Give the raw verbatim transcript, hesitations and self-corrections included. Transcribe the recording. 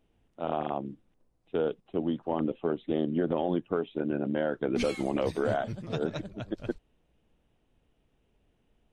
um, to to week one, the first game. You're the only person in America that doesn't want to overact.